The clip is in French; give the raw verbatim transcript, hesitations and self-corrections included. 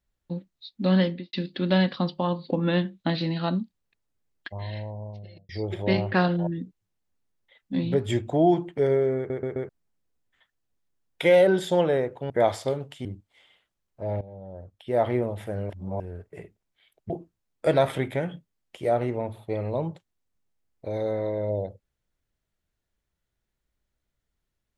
dans les bus, surtout dans les transports en commun en général. Ah, je Super vois. calme, Ben, oui. du coup, euh, quelles sont les personnes qui, euh, qui arrivent en Finlande? euh, ou un Africain qui arrive en Finlande, euh,